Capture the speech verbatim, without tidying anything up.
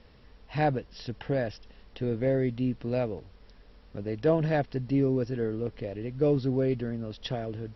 habits suppressed to a very deep level, but they don't have to deal with it or look at it. It goes away during those childhood